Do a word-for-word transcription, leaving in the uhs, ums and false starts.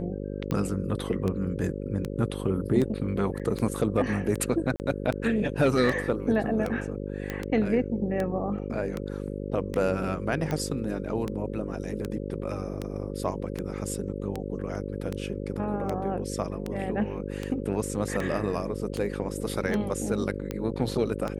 لازم ندخل باب من بيت من ندخل البيت من باب ندخل باب من بيت لازم ندخل البيت لا من لا باب، صح. البيت ايوه من بابه. ايوه. طب آه، مع اني حاسس ان يعني اول مقابله مع العيله دي بتبقى صعبه كده، حاسس ان الجو كله قاعد متنشن كده، كله قاعد اه بيبص على فعلا. بره. تبص مثلا لاهل العروسه تلاقي خمستاشر عين م- بص م. لك ويجيبوكم فوق لتحت.